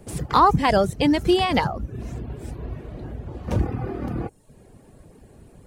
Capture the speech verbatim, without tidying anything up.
All pedals in the piano.